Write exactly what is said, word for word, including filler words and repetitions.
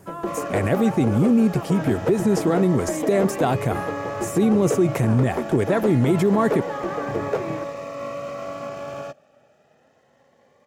and everything you need to keep your business running with Stamps dot com. Seamlessly connect with every major market.